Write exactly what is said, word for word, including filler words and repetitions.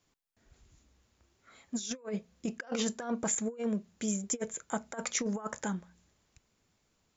джой и как же там по своему пиздец а так чувак там